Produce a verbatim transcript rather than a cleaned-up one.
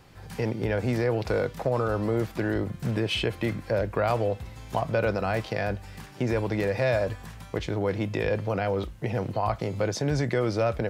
And, you know, he's able to corner and move through this shifty uh, gravel a lot better than I can. He's able to get ahead, which is what he did when I was, you know, walking. But as soon as it goes up and it